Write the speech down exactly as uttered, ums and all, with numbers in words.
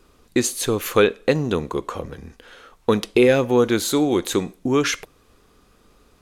ist zur Vollendung gekommen und er wurde so zum Ursprung